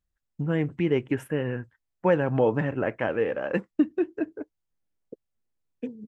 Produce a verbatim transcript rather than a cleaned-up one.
no impide que usted pueda mover la cadera.